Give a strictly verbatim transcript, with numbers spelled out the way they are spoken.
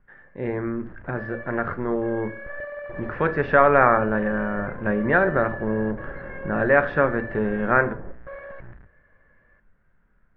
אז אנחנו נקפוץ ישר ל- ל- לעניין, ואנחנו נעלה עכשיו את רן.